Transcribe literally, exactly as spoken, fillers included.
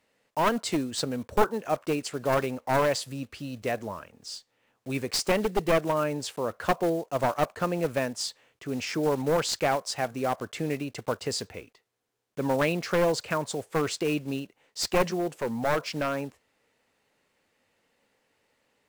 On to some important updates regarding R S V P deadlines. We've extended the deadlines for a couple of our upcoming events to ensure more scouts have the opportunity to participate. The Moraine Trails Council First Aid Meet, scheduled for March ninth,